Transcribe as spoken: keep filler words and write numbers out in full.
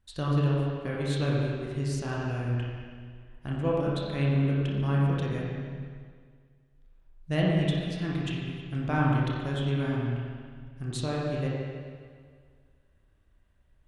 started off very slowly with his sad load, and Robert came and looked at my foot again. Then he took his handkerchief and bound it closely round, and so he lay.